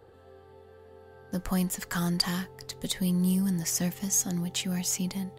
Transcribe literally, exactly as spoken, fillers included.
The points of contact between you and the surface on which you are seated